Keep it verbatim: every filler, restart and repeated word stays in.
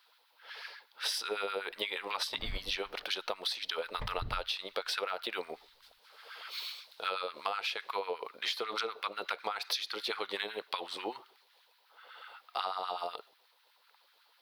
S, někdy vlastně i víc, že? Protože tam musíš dojet na to natáčení, pak se vrátit domů. Máš jako, když to dobře dopadne, tak máš tři čtvrtě hodiny pauzu a